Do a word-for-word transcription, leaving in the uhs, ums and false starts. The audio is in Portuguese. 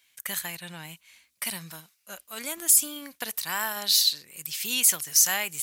de carreira, não é? Caramba, olhando assim para trás, é difícil, eu sei,